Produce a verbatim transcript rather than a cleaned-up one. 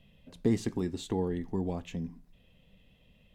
It's basically the story we're watching.